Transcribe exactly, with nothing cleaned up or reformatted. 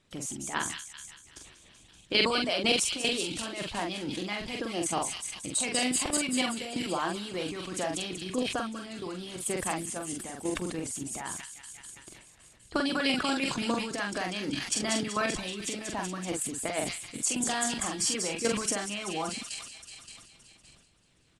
됐습니다. 일본 엔에이치케이 인터넷판은 이날 회동에서 최근 새로 임명된 왕이 외교부장의 미국 방문을 논의했을 가능성이 있다고 보도했습니다. 토니 블링컨 미 국무부 장관은 지난 유월 베이징을 방문했을 때 칭강 당시 외교부장의 워싱턴